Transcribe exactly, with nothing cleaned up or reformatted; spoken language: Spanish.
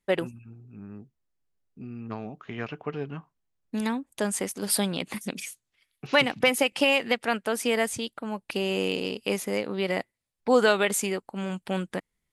Perú. Mm, no, que yo recuerde, ¿no? ¿No? Entonces lo soñé también. Bueno, pensé que de pronto si era así, como que ese hubiera, pudo haber sido como un punto.